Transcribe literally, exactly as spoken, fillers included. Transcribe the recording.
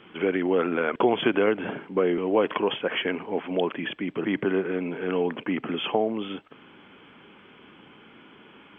very well uh, considered by a wide cross-section of Maltese people, people in, in old people's homes.